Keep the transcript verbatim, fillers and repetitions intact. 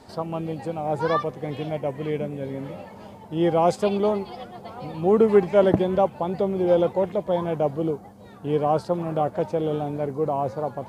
సంబంధించిన ఆసరా పథకం కింద డబ్బులు ఇవ్వడం జరిగింది. ఈ రాష్ట్రంలో మూడు విడతల కింద పంతొమ్మిది వేల కోట్ల పైన డబ్బులు ఈ రాష్ట్రం నుండి అక్క చెల్లెలందరికీ కూడా ఆసరా